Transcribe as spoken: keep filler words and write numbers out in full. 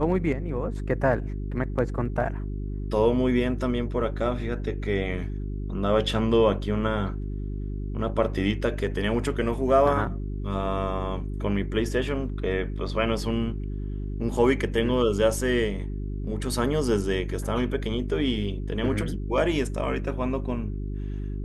Todo muy bien, ¿y vos? ¿Qué tal? ¿Qué me puedes contar? Todo muy bien también por acá. Fíjate que andaba echando aquí una, una partidita que tenía mucho que no jugaba Ajá. ah, con mi PlayStation, que pues bueno, es un, un hobby que tengo desde hace muchos años, desde que estaba muy pequeñito y tenía mucho que Ujú. jugar y estaba ahorita jugando con,